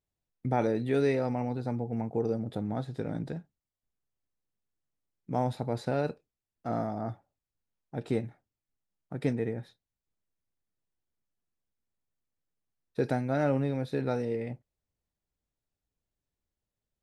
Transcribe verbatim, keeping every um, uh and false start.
Vale, yo de Marmotes tampoco me acuerdo de muchas más, sinceramente. Vamos a pasar a... ¿A quién? ¿A quién dirías? Se Tangana, lo único que me sé es la de...